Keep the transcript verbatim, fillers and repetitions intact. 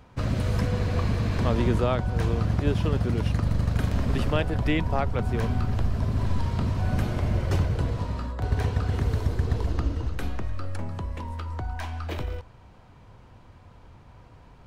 Aber wie gesagt, also hier ist schon idyllisch. Und ich meinte den Parkplatz hier unten.